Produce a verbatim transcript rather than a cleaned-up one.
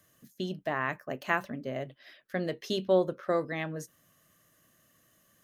feedback, like Catherine did, from the people the program was